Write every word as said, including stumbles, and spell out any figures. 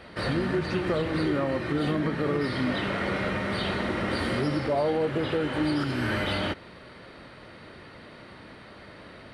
बेटी काढून यावं ते नंतर करायचं गाव वाटत आहे की